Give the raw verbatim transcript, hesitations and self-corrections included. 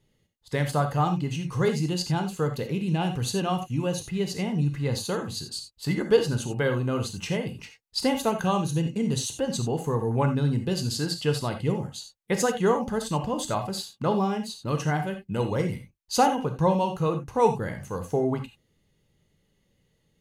Stamps dot com gives you crazy discounts for up to eighty-nine percent off U S P S and U P S services, so your business will barely notice the change. Stamps dot com has been indispensable for over one million businesses just like yours. It's like your own personal post office. No lines, no traffic, no waiting. Sign up with promo code PROGRAM for a four-week